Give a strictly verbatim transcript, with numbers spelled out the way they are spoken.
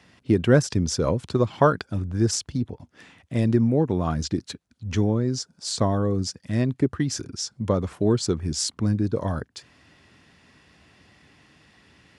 He addressed himself to the heart of this people and immortalized its joys, sorrows, and caprices by the force of his splendid art.